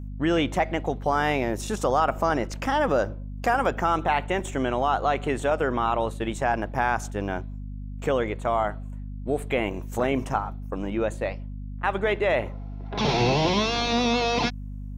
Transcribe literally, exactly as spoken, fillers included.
really technical playing, and it's just a lot of fun. It's kind of a kind of a compact instrument, a lot like his other models that he's had in the past in a killer guitar. Wolfgang Flametop from the U S A. Have a great day.